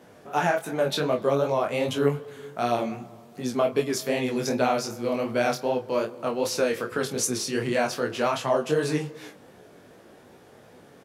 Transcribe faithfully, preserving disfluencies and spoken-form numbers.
I have to mention my brother-in-law, Andrew. Um, he's my biggest fan. He lives in Dallas as Villanova basketball, but I will say for Christmas this year, he asked for a Josh Hart jersey.